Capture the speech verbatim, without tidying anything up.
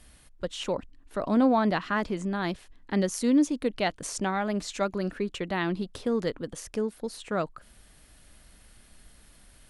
but short, for Onawandah had his knife, and as soon as he could get the snarling, struggling creature down, he killed it with a skillful stroke.